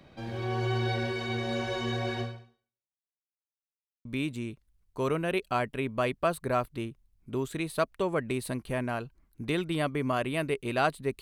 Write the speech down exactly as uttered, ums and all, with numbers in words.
ਬੀਜੀ coronary artery bypass graph ਦੀ ਦੂਸਰੀ ਸਭ ਤੋਂ ਵੱਡੀ ਸੰਖਿਆ ਨਾਲ ਦਿਲ ਦੀਆਂ ਬਿਮਾਰੀਆਂ ਦੇ ਇਲਾਜ ਦੇ